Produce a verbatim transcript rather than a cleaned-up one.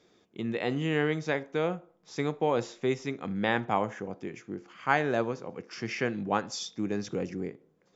in the engineering sector, Singapore is facing a manpower shortage with high levels of attrition once students graduate